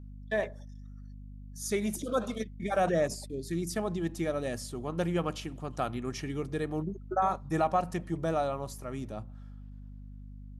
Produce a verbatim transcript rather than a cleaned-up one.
Cioè, se iniziamo a dimenticare adesso, se iniziamo a dimenticare adesso, quando arriviamo a cinquanta anni non ci ricorderemo nulla della parte più bella della nostra vita.